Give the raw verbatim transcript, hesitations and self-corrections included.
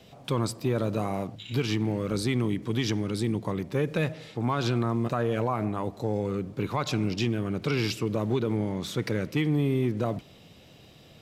To nas tjera da držimo razinu i podižemo razinu kvalitete. Pomaže nam taj elan oko prihvaćenosti džineva na tržištu, da budemo sve kreativniji, da